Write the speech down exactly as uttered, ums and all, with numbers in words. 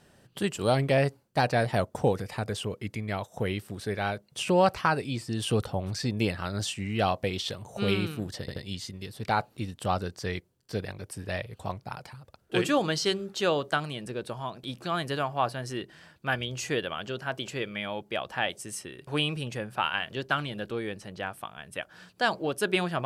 最主要应该大家还有 quote 他的说一定要恢复，所以大家说他的意思是说同性恋好像需要被神恢复成异性恋、嗯、所以大家一直抓着这这两个字在框打他吧。我觉得我们先就当年这个状况，以当年这段话算是蛮明确的嘛，就他的确也没有表态支持婚姻平权法案，就当年的多元成家法案这样。但我这边我想